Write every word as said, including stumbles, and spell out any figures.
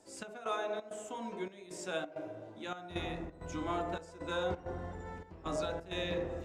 Səfər ayının son günü isə, yəni cumartəsidə Hazreti